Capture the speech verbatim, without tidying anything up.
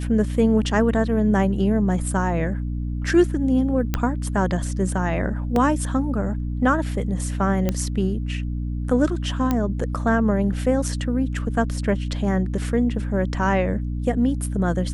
from the thing which I would utter in thine ear, my sire. Truth in the inward parts thou dost desire, wise hunger, not a fitness fine of speech. The little child that clamoring fails to reach with upstretched hand the fringe of her attire, yet meets the mother's